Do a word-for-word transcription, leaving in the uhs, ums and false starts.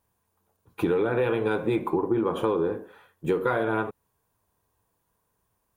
Kirolariarengandik hurbil bazaude, jokaeran